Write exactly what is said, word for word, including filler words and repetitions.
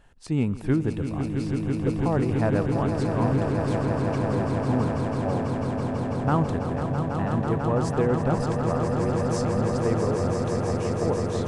Seeing through the device, the party had at once gone to this room, mounted, and it was their dust cloud that seemed as they rode up to Forks.